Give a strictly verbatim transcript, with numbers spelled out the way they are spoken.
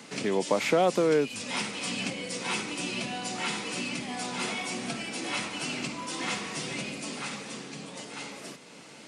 Его пошатывает.